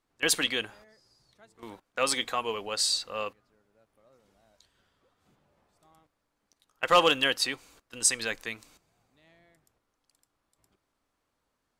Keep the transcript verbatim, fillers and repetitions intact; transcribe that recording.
There's pretty good. Ooh, that was a good combo with Wes. Uh, I probably would have Nair too. Done the same exact thing.